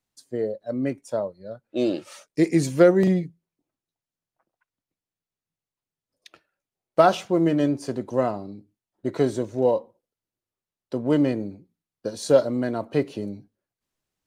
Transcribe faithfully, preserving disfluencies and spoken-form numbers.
and M G T O W, yeah, mm. it is very bash women into the ground because of what the women that certain men are picking